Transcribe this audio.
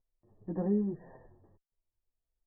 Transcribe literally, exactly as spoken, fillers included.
bedrief